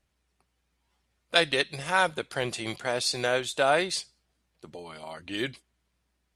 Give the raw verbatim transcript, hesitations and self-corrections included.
They didn't have the printing press in those days, the boy argued.